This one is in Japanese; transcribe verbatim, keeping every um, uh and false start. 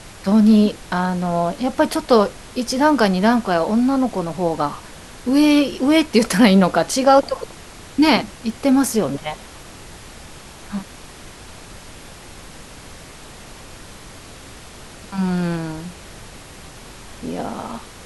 当にあのやっぱりちょっといち段階に段階女の子の方が上上って言ったらいいのか違うとこね行ってますよね。うん。いやー